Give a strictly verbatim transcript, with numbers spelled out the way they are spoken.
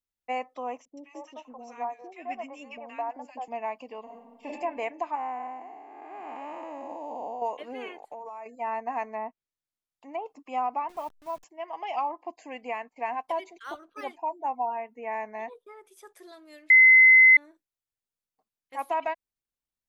Evet, doğa eksperience de çok güzel gözüküyor ve dediğin gibi ben de mesela çok merak ediyordum. Çocukken benim de o Evet. olay yani hani. Neydi ya ben de adını hatırlayamam ama Avrupa turuydu yani tren. Hatta Evet, çünkü çok Avrupa. yapan da vardı yani. Evet evet hiç hatırlamıyorum. Hatta ben